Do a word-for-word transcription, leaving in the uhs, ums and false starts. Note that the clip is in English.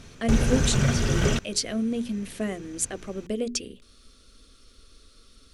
Unfortunately, it only confirms a probability.